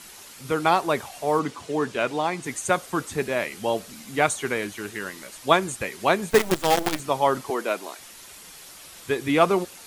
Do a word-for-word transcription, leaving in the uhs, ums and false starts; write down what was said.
they're not like hardcore deadlines, except for today. Well, yesterday, as you're hearing this, Wednesday. Wednesday was always the hardcore deadline. The the other